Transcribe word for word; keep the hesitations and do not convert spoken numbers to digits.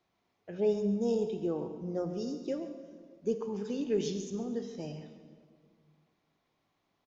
Reinerio Novillo découvrit le gisement de fer.